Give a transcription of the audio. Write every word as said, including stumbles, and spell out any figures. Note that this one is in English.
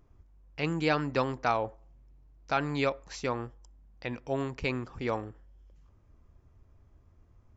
Ngiam Dong Tao, Tan Yeok Seong, and Ong Keng Yong.